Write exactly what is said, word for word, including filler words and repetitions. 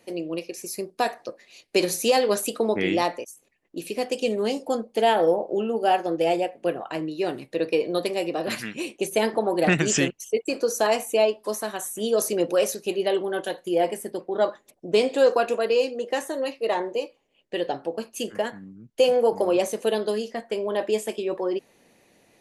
ningún ejercicio de impacto, pero sí algo así como okay. Pilates. Y fíjate que no he encontrado un lugar donde haya, bueno, hay millones, pero que no tenga que pagar, uh-huh. que sean como gratuitos. Sí. No sé si tú sabes si hay cosas así o si me puedes sugerir alguna otra actividad que se te ocurra dentro de cuatro paredes. Mi casa no es grande, pero tampoco es chica. Uh-huh. Tengo, como ya se fueron dos hijas, tengo una pieza que yo podría